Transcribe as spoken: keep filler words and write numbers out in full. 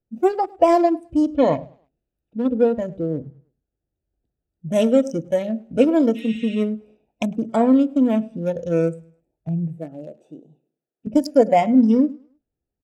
Group of balanced people, what will they do? They will sit there, they will listen to you, and the only thing I feel is anxiety. Because for them, you